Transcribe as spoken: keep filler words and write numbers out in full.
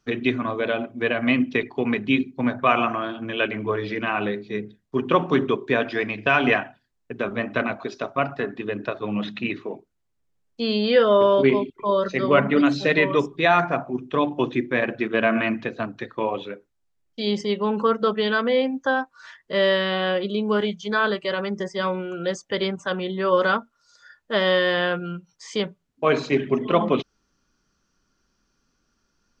e dicono vera- veramente come, di- come parlano nella lingua originale, che purtroppo il doppiaggio in Italia è da vent'anni a questa parte è diventato uno schifo. Sì, Per io cui se concordo con guardi una questa serie cosa. doppiata, purtroppo ti perdi veramente tante cose. Sì, sì, concordo pienamente. Eh, in lingua originale chiaramente sia un'esperienza migliora. Ehm, sì. Poi sì, purtroppo